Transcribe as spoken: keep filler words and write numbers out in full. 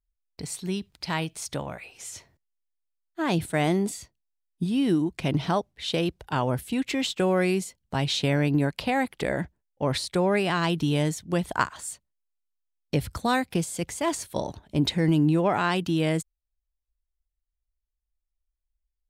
to Sleep Tight Stories. Hi, friends. You can help shape our future stories by sharing your character or story ideas with us. If Clark is successful in turning your ideas